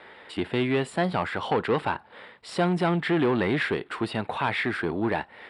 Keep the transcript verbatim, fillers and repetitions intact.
起飞约三小时后折返，湘江支流累水出现跨市水污染，